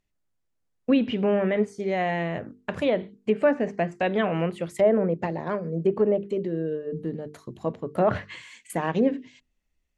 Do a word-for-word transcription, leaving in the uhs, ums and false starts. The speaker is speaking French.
Oui, puis bon, même si euh, après, il y a des fois, ça se passe pas bien, on monte sur scène, on n'est pas là, on est déconnecté de, de notre propre corps, ça arrive.